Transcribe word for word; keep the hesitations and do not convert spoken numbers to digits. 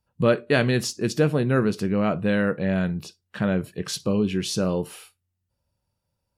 But yeah, I mean, it's it's definitely nervous to go out there and kind of expose yourself